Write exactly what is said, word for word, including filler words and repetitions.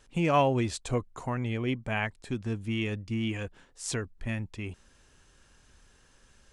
He always took Cornelie back to the Via dei Serpenti.